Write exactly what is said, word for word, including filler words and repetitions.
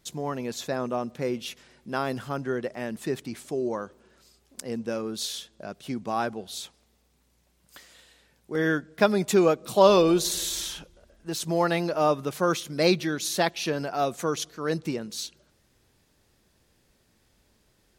this morning is found on page nine hundred fifty-four in those uh, Pew Bibles. We're coming to a close this morning of the first major section of First Corinthians.